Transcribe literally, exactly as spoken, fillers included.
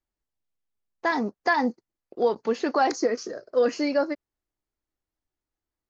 但但我不是怪学生，我是一个非